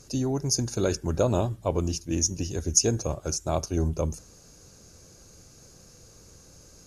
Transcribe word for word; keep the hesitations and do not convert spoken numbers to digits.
Dioden sind vielleicht moderner, aber nicht wesentlich effizienter als Natrium-Dampf.